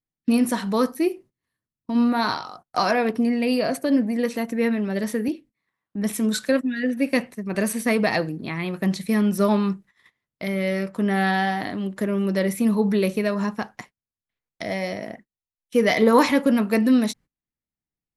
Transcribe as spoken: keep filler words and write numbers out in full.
اتنين صحباتي، هما اقرب اتنين ليا اصلا، ودي اللي طلعت بيها من المدرسه دي. بس المشكله في المدرسه دي كانت مدرسه سايبه قوي، يعني ما كانش فيها نظام. آه كنا كانوا المدرسين هبل كده وهفق. آه كده اللي هو احنا كنا بجد مش